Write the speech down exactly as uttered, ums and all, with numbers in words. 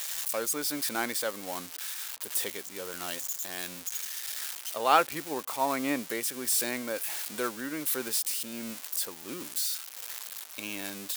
I was listening to ninety-seven point one, The Ticket, the other night, and a lot of people were calling in basically saying that they're rooting for this team to lose. And